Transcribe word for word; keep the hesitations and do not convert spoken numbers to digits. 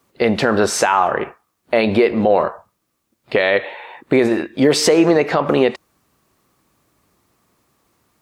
in terms of salary and get more. Okay? Because you're saving the company a